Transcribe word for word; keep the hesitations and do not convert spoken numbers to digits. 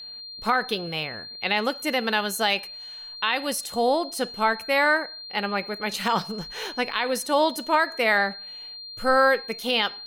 parking there. And I looked at him and I was like, I was told to park there. And I'm like, with my child, like I was told to park there per the camp